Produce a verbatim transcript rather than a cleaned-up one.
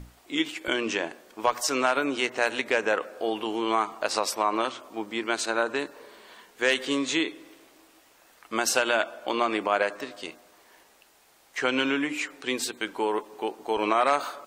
İlk önce vaksinlerin yeterli kadar olduğuna esaslanır. Bu bir meseledir. Ve ikinci mesele ondan ibarettir ki, gönüllülük prinsipi korunarak